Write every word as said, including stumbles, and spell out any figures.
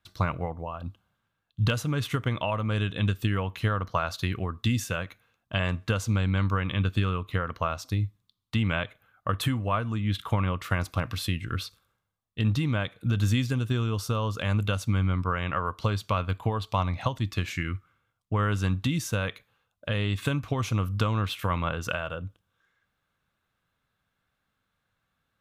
plant worldwide. Decime stripping automated endothelial keratoplasty, or D S E K, and Decime membrane endothelial keratoplasty, D M E K, are two widely used corneal transplant procedures. In D M E K, the diseased endothelial cells and the Decime membrane are replaced by the corresponding healthy tissue, whereas in D S E K, a thin portion of donor stroma is added.